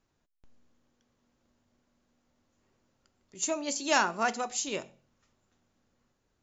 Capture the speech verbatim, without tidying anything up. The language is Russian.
причем есть я врать вообще